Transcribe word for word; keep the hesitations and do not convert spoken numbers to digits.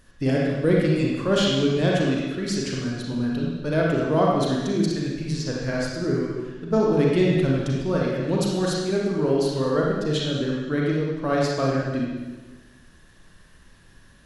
The act of breaking and crushing would naturally decrease the tremendous momentum, but after the rock was reduced and the pieces had passed through, the belt would again come into play, and once more speed up the rolls for a repetition of their regular prize fighter duty.